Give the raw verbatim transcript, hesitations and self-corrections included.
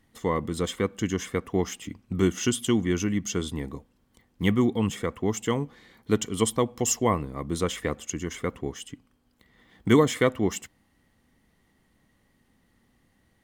Twą, aby zaświadczyć o światłości, by wszyscy uwierzyli przez Niego. Nie był On światłością, lecz został posłany, aby zaświadczyć o światłości. Była światłość